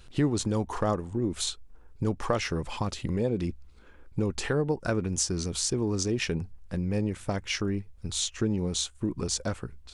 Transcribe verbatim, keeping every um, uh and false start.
Here was no crowd of roofs, no pressure of hot humanity, no terrible evidences of civilization and manufactory and strenuous, fruitless effort.